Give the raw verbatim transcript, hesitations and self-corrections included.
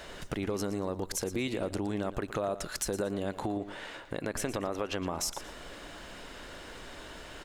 prirodzený, lebo chce byť, a druhý napríklad chce dať nejakú, nechcem to nazvať, že masku.